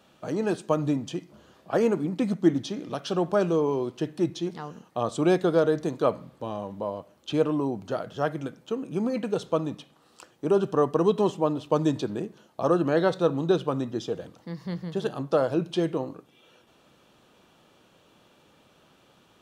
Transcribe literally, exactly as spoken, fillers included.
ఆయన స్పందించి ఆయన ఇంటికి పిలిచి లక్ష రూపాయలు చెక్ ఇచ్చి సురేఖ గారు అయితే ఇంకా చీరలు జాకెట్లు ఇమీడియట్గా స్పందించి ఈరోజు ప్ర ప్రభుత్వం స్పందించింది, ఆ రోజు మెగాస్టార్ ముందే స్పందించేసాడు ఆయన చేసి అంత హెల్ప్ చేయటం.